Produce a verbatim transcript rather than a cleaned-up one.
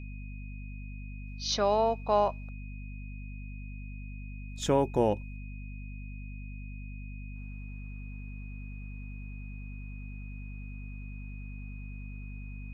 証拠証拠